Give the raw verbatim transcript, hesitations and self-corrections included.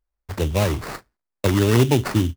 device, but you're able to